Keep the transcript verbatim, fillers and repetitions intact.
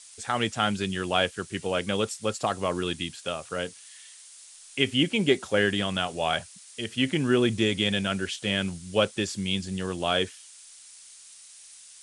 how many times in your life are people like, no, let's, let's talk about really deep stuff, right? If you can get clarity on that why, if you can really dig in and understand what this means in your life,